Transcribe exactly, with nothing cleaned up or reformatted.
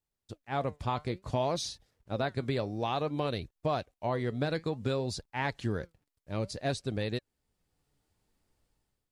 out-of-pocket costs. Now, that could be a lot of money, but are your medical bills accurate? Now, it's estimated